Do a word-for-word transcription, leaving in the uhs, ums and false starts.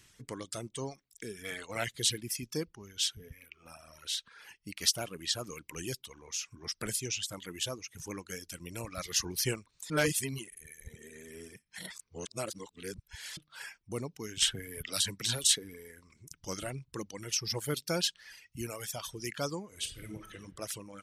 Por lo tanto, eh, una vez que se licite, pues eh, las y que está revisado el proyecto, los, los precios están revisados, que fue lo que determinó la resolución. La I C I M I, eh, bueno, pues eh, las empresas eh, podrán proponer sus ofertas y una vez adjudicado, esperemos que en un plazo no